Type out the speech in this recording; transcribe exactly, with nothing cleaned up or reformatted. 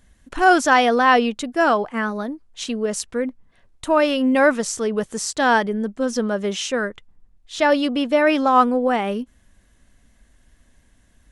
"Suppose I allow you to go, Alan," she whispered, toying nervously with the stud in the bosom of his shirt. "Shall you be very long away?"